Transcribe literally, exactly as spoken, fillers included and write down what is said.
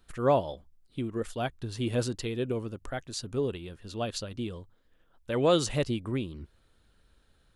After all, he would reflect as he hesitated over the practicability of his life's ideal, there was Hetty Green.